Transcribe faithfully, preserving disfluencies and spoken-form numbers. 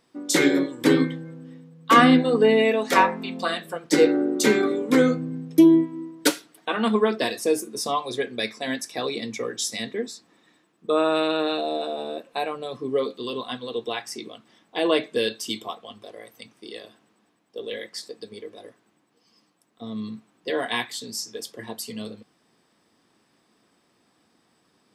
to root. I'm a little happy plant from tip to root. I don't know who wrote that. It says that the song was written by Clarence Kelly and George Sanders, but I don't know who wrote the little I'm a Little Black Seed one. I like the Teapot one better. I think the uh, the lyrics fit the meter better. Um, there are actions to this. Perhaps you know them.